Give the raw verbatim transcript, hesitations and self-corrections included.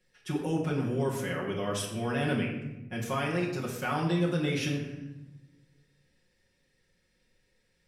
to open warfare with our sworn enemy, and finally to the founding of the nation